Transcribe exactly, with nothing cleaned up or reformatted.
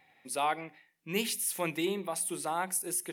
und sagen, nichts von dem, was du sagst, ist